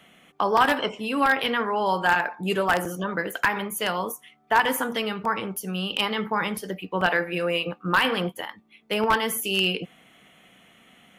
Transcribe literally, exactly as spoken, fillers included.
A lot of, if you are in a role that utilizes numbers, I'm in sales, that is something important to me and important to the people that are viewing my LinkedIn. They want to see